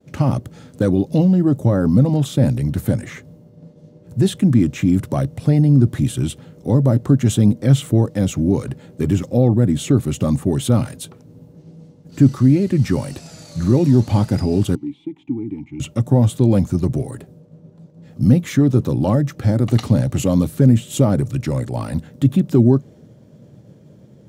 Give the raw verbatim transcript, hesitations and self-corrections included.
top that will only require minimal sanding to finish. This can be achieved by planing the pieces or by purchasing S four S wood that is already surfaced on four sides. To create a joint, drill your pocket holes every six to eight inches across the length of the board. Make sure that the large pad of the clamp is on the finished side of the joint line to keep the work